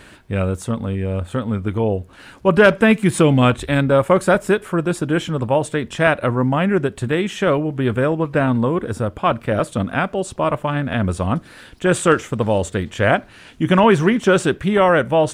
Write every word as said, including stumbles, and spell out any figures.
Yeah, that's certainly uh, certainly the goal. Well, Deb, thank you so much. And uh, folks, that's it for this edition of the Vol State Chat. A reminder that today's show will be available to download as a podcast on Apple, Spotify, and Amazon. Just search for the Vol State Chat. You can always reach us at P R at Vol State.